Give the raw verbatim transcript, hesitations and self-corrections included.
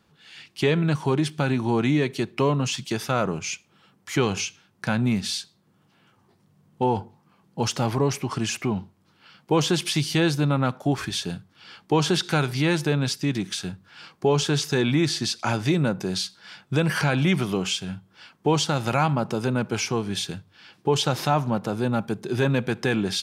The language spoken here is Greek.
και έμεινε χωρίς παρηγορία και τόνωση και θάρρος. Ποιος? Κανείς. Ω, ο Σταυρός του Χριστού. Πόσες ψυχές δεν ανακούφισε, πόσες καρδιές δεν εστήριξε, πόσες θελήσεις αδύνατες δεν χαλίβδωσε, πόσα δράματα δεν επεσόβησε, πόσα θαύματα δεν, απε... δεν επετέλεσε.